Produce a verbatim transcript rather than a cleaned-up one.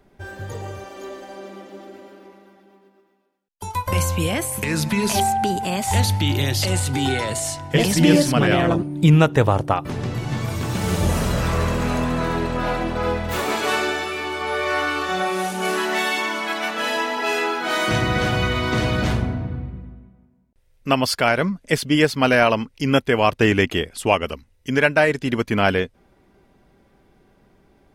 മലയാളം ഇന്നത്തെ വാർത്ത. നമസ്കാരം. എസ് ബി എസ് മലയാളം ഇന്നത്തെ വാർത്തയിലേക്ക് സ്വാഗതം. ഇന്ന് രണ്ടായിരത്തി ഇരുപത്തിനാല്